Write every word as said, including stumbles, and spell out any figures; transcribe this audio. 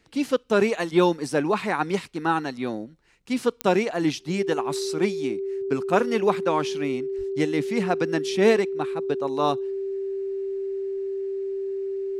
كيف الطريقة اليوم إذا الوحي عم يحكي معنا اليوم، كيف الطريقة الجديدة العصرية بالقرن الواحد وعشرين يلي فيها بدنا نشارك محبة الله